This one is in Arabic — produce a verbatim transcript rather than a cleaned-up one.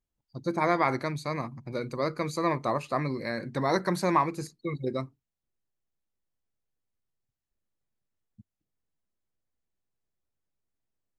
حطيت عليها بعد كام سنة. انت انت بقالك كام سنة ما بتعرفش تعمل، يعني انت بقالك كام سنة ما عملتش سيستم زي ده؟